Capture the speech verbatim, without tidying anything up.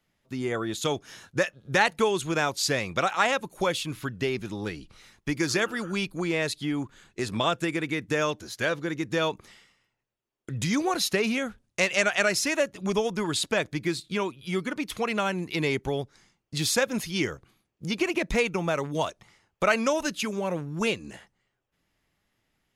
the area. So that that goes without saying. But I, I have a question for David Lee, because every week we ask you, is Monte going to get dealt? Is Steph going to get dealt? Do you want to stay here? And, and and I say that with all due respect, because, you know, you're going to be twenty-nine in April, your seventh year. You're going to get paid no matter what. But I know that you want to win.